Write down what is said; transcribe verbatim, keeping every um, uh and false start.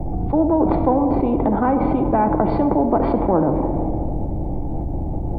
Full boat's foam seat and high seat back are simple but supportive.